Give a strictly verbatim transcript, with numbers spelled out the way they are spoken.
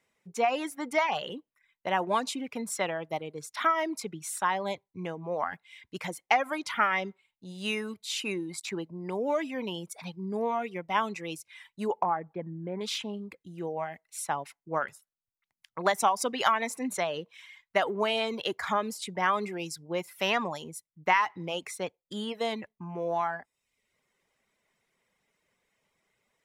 Today is the day that I want you to consider that it is time to be silent no more, because every time you choose to ignore your needs and ignore your boundaries, you are diminishing your self-worth. Let's also be honest and say that when it comes to boundaries with families, that makes it even more